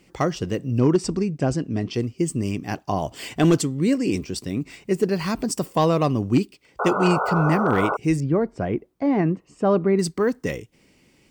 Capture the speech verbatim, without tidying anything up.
parsha that noticeably doesn't mention his name at all. And what's really interesting is that it happens to fall out on the week that we commemorate his yortzeit and celebrate his birthday.